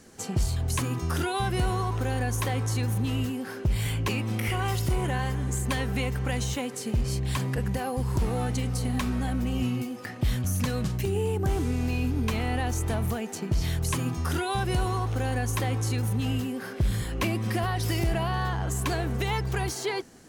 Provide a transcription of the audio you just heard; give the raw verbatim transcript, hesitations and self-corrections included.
Всей кровью прорастайте в них, и каждый раз навек прощайтесь, когда уходите на миг. С любимыми не расставайтесь, всей кровью прорастайте в них, и каждый раз навек прощайтесь.